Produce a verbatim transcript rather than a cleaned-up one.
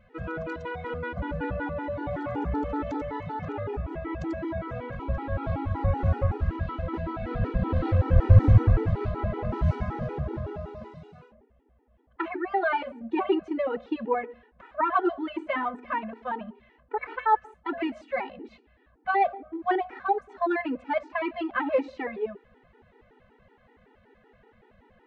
A keyboard probably sounds kind of funny, perhaps a bit strange, but when it comes to learning touch typing, I assure you,